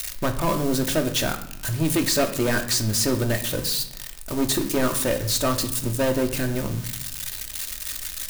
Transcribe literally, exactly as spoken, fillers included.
My partner was a clever chap, and he fixed up the axe and the silver necklace, and we took the outfit and started for the Verde Canyon.